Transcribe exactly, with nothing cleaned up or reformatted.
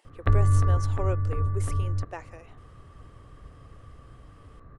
Your breath smells horribly of whiskey and tobacco.